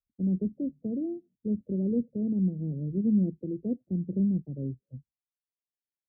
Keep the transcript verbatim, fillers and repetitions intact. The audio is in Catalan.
En aquesta història, les troballes queden amagades i és en l'actualitat que en tornen a aparèixer.